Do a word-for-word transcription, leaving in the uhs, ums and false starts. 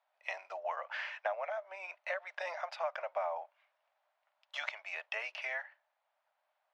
in the world. Now, when I mean everything, I'm talking about you can be a daycare,